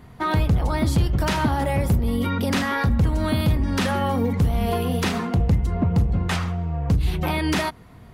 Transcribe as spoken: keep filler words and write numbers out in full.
When she caught her sneaking out the window pane. And